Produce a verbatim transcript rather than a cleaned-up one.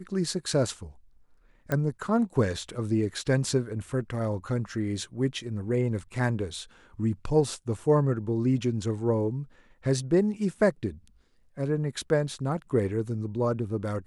successful, and the conquest of the extensive and fertile countries which in the reign of Candace repulsed the formidable legions of Rome has been effected at an expense not greater than the blood of about